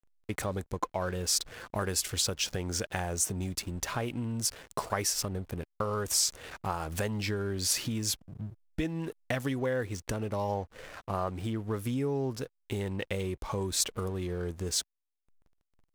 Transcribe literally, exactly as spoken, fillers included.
a comic book artist, artist for such things as the New Teen Titans, Crisis on Infinite Earths, uh, Avengers. He's been everywhere. He's done it all. Um, he revealed in a post earlier this